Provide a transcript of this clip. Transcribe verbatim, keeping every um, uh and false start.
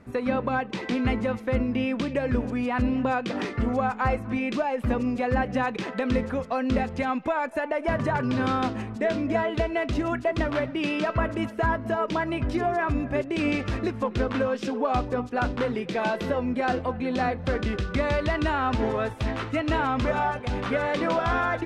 Say you're bad in a your Fendi with a Louis handbag. You are high speed while some gyal a jag. Them little under can park so that you jag no. Them gyal then a cute then a ready. Your body start up manicure and pedi. Lift up your blush, you walk the flat belly. Cause some gyal ugly like Freddy. Girl you nah boast, you nah brag. Girl you hard.